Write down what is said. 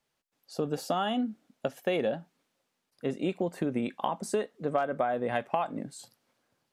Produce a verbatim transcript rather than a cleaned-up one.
So the sine of theta is equal to the opposite divided by the hypotenuse.